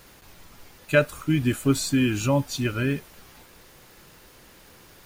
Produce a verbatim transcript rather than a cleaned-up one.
quatre rue des Fossés Jean Tirez,